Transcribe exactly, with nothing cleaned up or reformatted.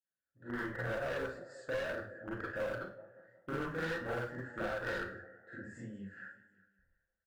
The Canaries sped with the flood, Ilve was too flattered to deceive.